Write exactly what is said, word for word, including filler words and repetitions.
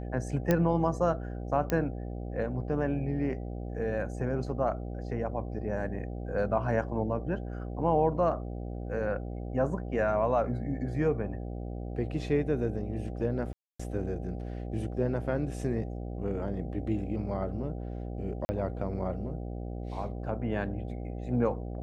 Yani Slytherin olmasa zaten e, muhtemelen Lily e, Severus'a da şey yapabilir yani e, daha yakın olabilir. Ama orada e, yazık ya valla üz- üzüyor beni. Peki şey de dedin, Yüzüklerin Efendisi de dedin. Yüzüklerin Efendisi'ni e, hani bir bilgin var mı? E, alakan var mı? Abi tabii yani şimdi